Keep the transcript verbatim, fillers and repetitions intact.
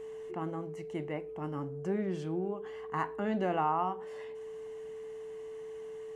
Pendant du Québec, pendant deux jours, à un dollar.